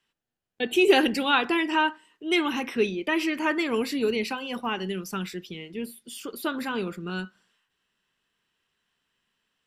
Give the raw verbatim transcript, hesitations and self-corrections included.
呃，听起来很中二，但是它内容还可以，但是它内容是有点商业化的那种丧尸片，就是说算不上有什么